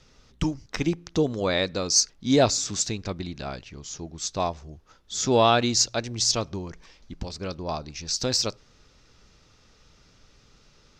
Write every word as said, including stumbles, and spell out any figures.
criptomoedas e a sustentabilidade. Eu sou Gustavo Soares, administrador e pós-graduado em gestão estratégica.